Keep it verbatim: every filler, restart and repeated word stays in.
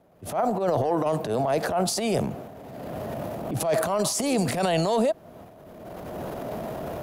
If I'm going to hold on to him, I can't see him. If I can't see him, can I know him?